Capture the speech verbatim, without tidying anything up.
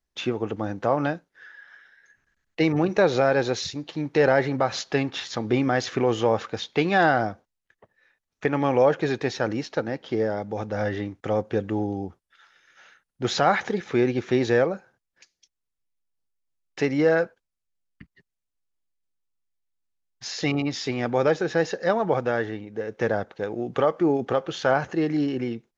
comportamental, né? Tem muitas áreas assim que interagem bastante, são bem mais filosóficas. Tem a fenomenológica existencialista, né, que é a abordagem própria do, do Sartre, foi ele que fez ela. Seria, sim, sim, a abordagem existencialista é uma abordagem eh, terápica. O próprio, o próprio Sartre, ele, ele